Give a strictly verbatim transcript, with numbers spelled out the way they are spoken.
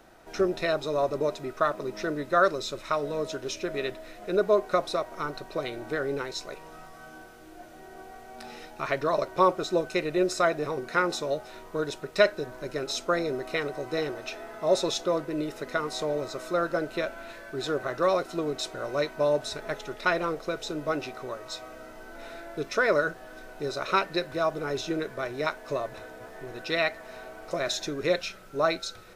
Trim tabs allow the boat to be properly trimmed regardless of how loads are distributed, and the boat comes up onto plane very nicely. A hydraulic pump is located inside the helm console, where it is protected against spray and mechanical damage. Also stowed beneath the console is a flare gun kit, reserve hydraulic fluid, spare light bulbs, extra tie-down clips, and bungee cords. The trailer is a hot dip galvanized unit by Yacht Club with a jack, class two hitch, lights,